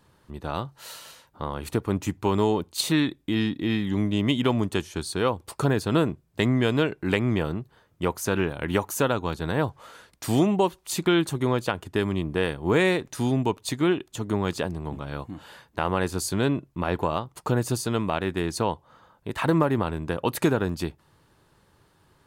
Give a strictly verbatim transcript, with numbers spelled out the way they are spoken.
입니다. 어, 휴대폰 뒷번호 칠일일육님이 이런 문자 주셨어요. 북한에서는 냉면을 냉면, 역사를 역사라고 하잖아요. 두음 법칙을 적용하지 않기 때문인데 왜 두음 법칙을 적용하지 않는 건가요? 남한에서 쓰는 말과 북한에서 쓰는 말에 대해서 다른 말이 많은데 어떻게 다른지